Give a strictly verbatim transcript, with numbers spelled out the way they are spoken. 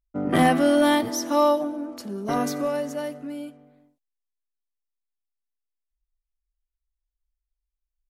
Neverland is home to lost boys like me.